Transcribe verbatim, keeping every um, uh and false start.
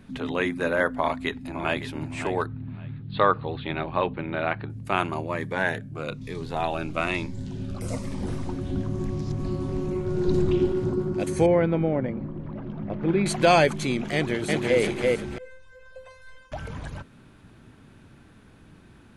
to leave that air pocket and make some short circles, you know, hoping that I could find my way back, but it was all in vain. At four in the morning, a police dive team enters the cave.